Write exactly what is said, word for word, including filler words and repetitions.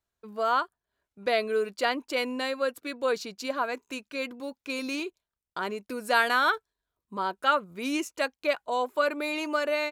व्वा, बेंगळूरच्यान चेन्नय वचपी बशीची हांवें तिकेट बूक केली आनी तूं जाणा, म्हाका वीस टक्के ऑफर मेळ्ळी मरे.